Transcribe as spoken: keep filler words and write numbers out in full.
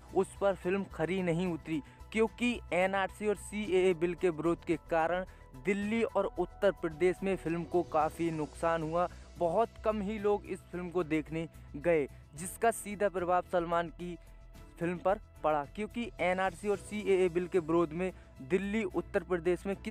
उस पर फिल्म खरी नहीं उतरी, क्योंकि एन आर सी और सी ए ए बिल के विरोध के कारण दिल्ली और उत्तर प्रदेश में फिल्म को काफ़ी नुकसान हुआ। बहुत कम ही लोग इस फिल्म को देखने गए, जिसका सीधा प्रभाव सलमान की फिल्म पर पड़ा, क्योंकि एन आर सी और सी ए ए बिल के विरोध में दिल्ली उत्तर प्रदेश में